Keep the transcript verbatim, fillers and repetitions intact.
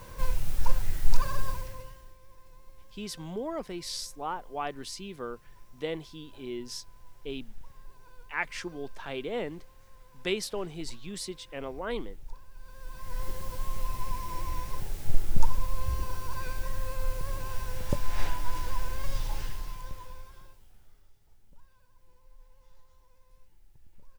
He's more of a slot wide receiver than he is a actual tight end based on his usage and alignment.